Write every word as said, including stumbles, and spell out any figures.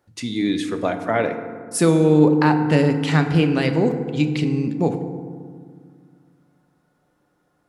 to use for Black Friday? So at the campaign level, you can, well,